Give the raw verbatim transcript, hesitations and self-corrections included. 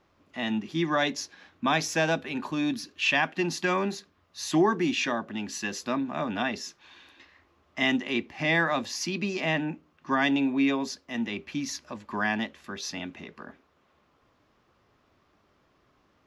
And he writes, my setup includes Shapton stones, Sorby sharpening system, oh nice, and a pair of C B N grinding wheels and a piece of granite for sandpaper.